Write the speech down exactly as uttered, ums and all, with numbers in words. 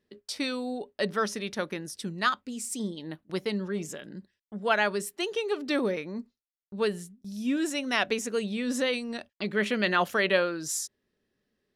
two adversity tokens to not be seen within reason. What I was thinking of doing was using that, basically using Grisham and Alfredo's